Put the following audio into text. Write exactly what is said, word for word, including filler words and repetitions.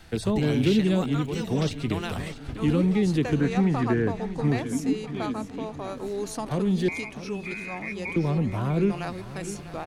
그래서 완전히 그냥 일본을 동화시키겠다. 이런 게 이제 그들 식민지대 바로 이제 또 하는 말을